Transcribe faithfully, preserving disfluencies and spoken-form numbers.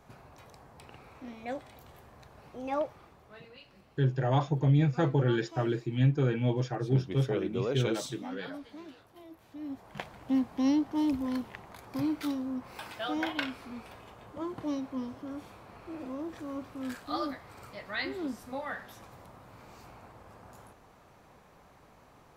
Nope. Nope. El trabajo comienza por el establecimiento de nuevos arbustos al inicio de la primavera. Oliver, it rhymes with s'mores.